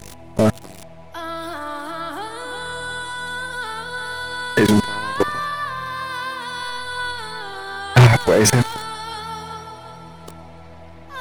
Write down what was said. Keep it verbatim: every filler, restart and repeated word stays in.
Bye. Es un... Ah, puede ser.